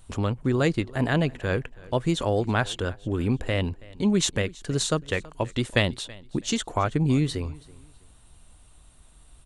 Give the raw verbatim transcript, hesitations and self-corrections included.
related an anecdote of his old master, William Penn, in respect to the subject of defence, which is quite amusing.